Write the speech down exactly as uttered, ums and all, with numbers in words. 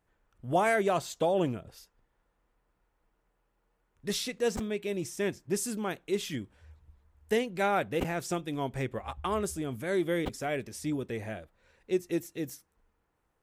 Why are y'all stalling us? This shit doesn't make any sense. This is my issue. Thank God they have something on paper. I, honestly, I'm very, very excited to see what they have. It's, it's, it's,